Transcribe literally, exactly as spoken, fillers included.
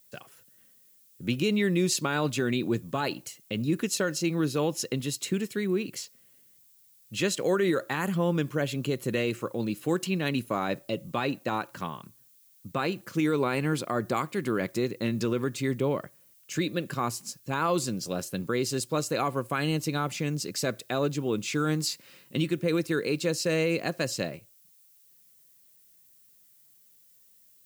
stuff. Begin your new smile journey with Byte, and you could start seeing results in just two to three weeks. Just order your at-home impression kit today for only fourteen ninety-five at byte dot com. Byte clear liners are doctor-directed and delivered to your door. Treatment costs thousands less than braces, plus they offer financing options, accept eligible insurance, and you could pay with your H S A, F S A.